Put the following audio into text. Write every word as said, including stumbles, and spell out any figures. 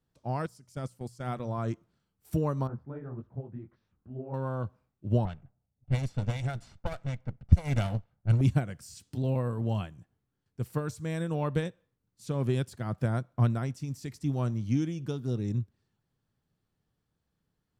Our successful satellite four months later was called the Explorer one. Okay, so they had Sputnik, the potato, and we had Explorer one. The first man in orbit, Soviets got that, on nineteen sixty-one, Yuri Gagarin.